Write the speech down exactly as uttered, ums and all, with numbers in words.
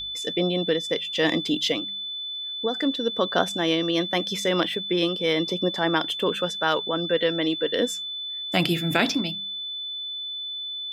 of Indian Buddhist literature and teaching. Welcome to the podcast, Naomi, and thank you so much for being here and taking the time out to talk to us about One Buddha, Many Buddhas. Thank you for inviting me.